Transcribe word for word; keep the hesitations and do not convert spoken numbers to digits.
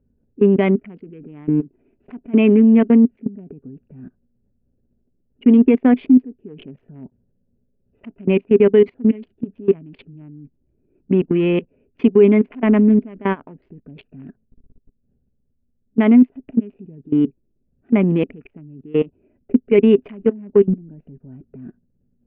인간 가족에 대한 사탄의 능력은 증가되고 있다. 주님께서 신속히 오셔서 사탄의 세력을 소멸시키지 않으시면 미국의 지구에는 살아남는 자가 없을 것이다. 나는 사탄의 세력이 하나님의 백성에게 특별히 작용하고 있는 것을 보았다.